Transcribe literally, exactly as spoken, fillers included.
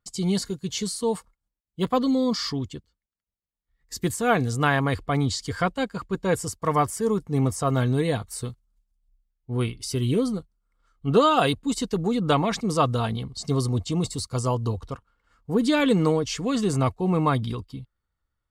несколько часов. Я подумал, он шутит. Специально, зная о моих панических атаках, пытается спровоцировать на эмоциональную реакцию. Вы серьезно? Да, и пусть это будет домашним заданием, с невозмутимостью сказал доктор. В идеале ночь, возле знакомой могилки.